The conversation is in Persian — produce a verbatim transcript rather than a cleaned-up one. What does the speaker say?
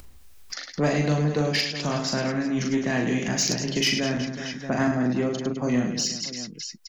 و ادامه داشت تا افسران نیروی دریایی اسلحه کشیدند و عملیات به پایان رسید.